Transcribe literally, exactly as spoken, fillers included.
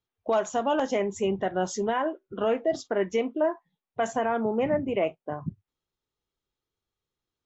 Qualsevol agència internacional, Reuters per exemple, passarà el moment en directe.